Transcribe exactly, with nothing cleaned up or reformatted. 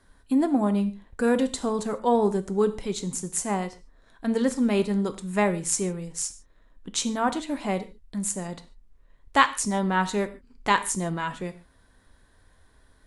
In the morning Gerda told her all that the wood-pigeons had said, and the little maiden looked very serious. But she nodded her head and said, "That's no matter, that's no matter."